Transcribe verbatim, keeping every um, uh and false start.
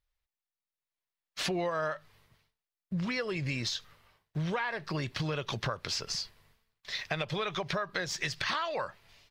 for really these radically political purposes. And the political purpose is power.